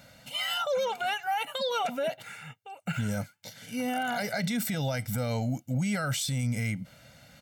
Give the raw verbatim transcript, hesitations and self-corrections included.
A little bit, right? A little bit. Yeah. Yeah. I, I do feel like, though, we are seeing a